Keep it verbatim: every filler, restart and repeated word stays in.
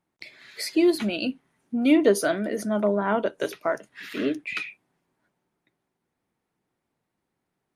Excuse me, nudism is not allowed at this part of the beach.